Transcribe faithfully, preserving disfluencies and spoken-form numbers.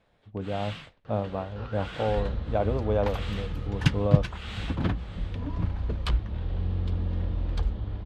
国家，呃完，然后亚洲的国家的话，美国和